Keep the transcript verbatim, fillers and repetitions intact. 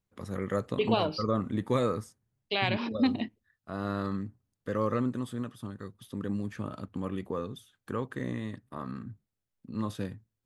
pasar el rato. Bueno, Licuados, perdón, licuados. claro. Licuados. Am, pero realmente no soy una persona que acostumbre mucho a, a tomar licuados. Creo que, am, no sé.